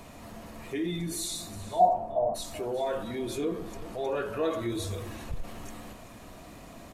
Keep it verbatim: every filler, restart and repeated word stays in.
He is not a steroid user or a drug user.